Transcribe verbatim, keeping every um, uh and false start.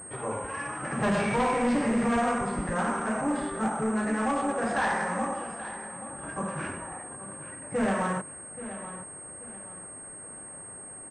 Θα σου πω και εμείς επειδή φοράμε ακουστικά, ακούς να δυναμώσουμε τα σάκια, όμως. Τι ωραία, μάνα.